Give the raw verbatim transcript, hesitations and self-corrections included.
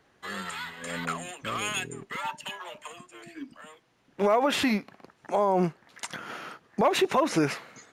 Oh God, bro! I told her don't post that shit, bro. Why would she? Um, why would she post this?